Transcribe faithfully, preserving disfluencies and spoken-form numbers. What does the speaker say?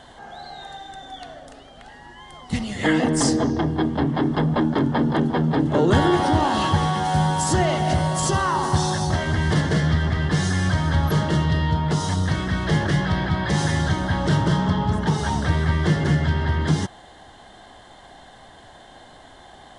Can you hear it? eleven o'clock, tick tock.